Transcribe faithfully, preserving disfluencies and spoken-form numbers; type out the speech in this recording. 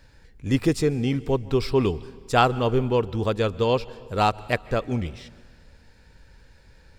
লিখেছেন নীলপদ্ম ষোল, চার নভেম্বর দুহাজার দশ, রাত একটা উনিশ।